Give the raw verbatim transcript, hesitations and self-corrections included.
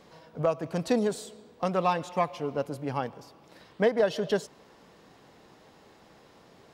about the continuous underlying structure that is behind this. Maybe I should just